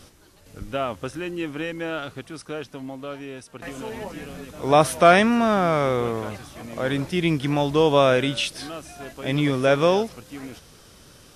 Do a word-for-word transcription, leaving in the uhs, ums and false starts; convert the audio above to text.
Да, в последнее время хочу сказать, что в Молдавии спортивное ориентирование... Last time, uh, orienteering in Moldova reached a new level.